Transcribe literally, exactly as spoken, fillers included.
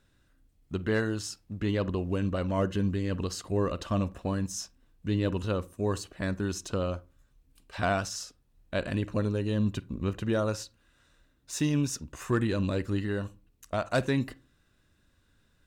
the Bears being able to win by margin, being able to score a ton of points, being able to force Panthers to pass at any point in their game, to, to be honest, seems pretty unlikely here. I, I think